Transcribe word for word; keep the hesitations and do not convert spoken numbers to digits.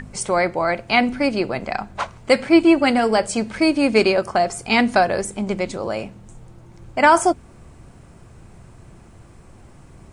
storyboard, and preview window. The preview window lets you preview video clips and photos individually. It also